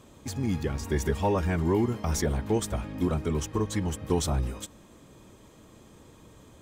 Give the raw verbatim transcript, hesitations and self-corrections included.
millas desde Holohan Road hacia la costa durante los próximos dos años.